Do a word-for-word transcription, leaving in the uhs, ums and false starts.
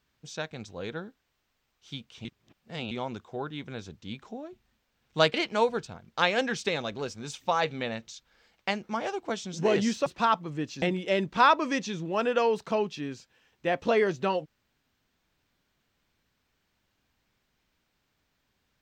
seconds later, he can't be on the court even as a decoy? Like, it in overtime. I understand, like, listen, this is five minutes. And my other question is well, this. Well, you saw Popovich. And, and Popovich is one of those coaches that players don't